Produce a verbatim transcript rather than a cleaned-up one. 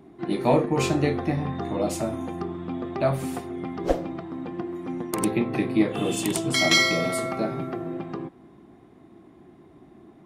एक और क्वेश्चन देखते हैं, थोड़ा सा टफ लेकिन ट्रिकी अप्रोच से इसको सॉल्व किया जा सकता है।